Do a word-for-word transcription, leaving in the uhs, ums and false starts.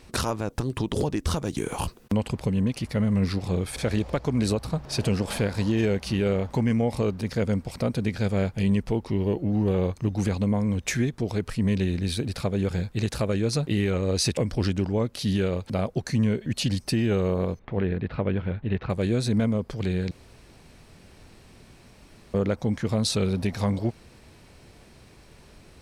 grave atteinte aux droits des travailleurs. Notre premier mai qui est quand même un jour férié, pas comme les autres. C'est un jour férié qui commémore des grèves importantes, des grèves à une époque où, où le gouvernement tuait pour réprimer les, les, les travailleurs et les travailleuses. Et c'est un projet de loi qui n'a aucune utilité pour les, les travailleurs et les travailleuses et même pour les, la concurrence des grands groupes.